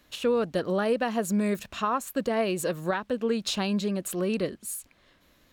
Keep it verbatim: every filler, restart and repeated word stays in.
assured that Labor has moved past the days of rapidly changing its leaders.